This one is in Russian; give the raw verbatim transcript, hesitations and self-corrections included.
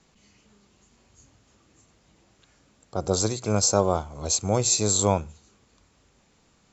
подозрительная сова восьмой сезон